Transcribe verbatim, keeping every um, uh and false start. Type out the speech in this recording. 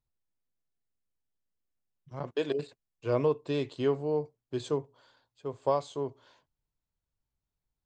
Ah, beleza. Já anotei aqui, eu vou ver se eu, se eu faço.